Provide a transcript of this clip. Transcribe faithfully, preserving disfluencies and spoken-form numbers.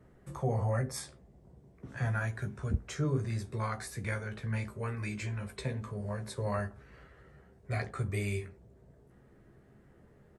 cohorts, and I could put two of these blocks together to make one legion of ten cohorts, or that could be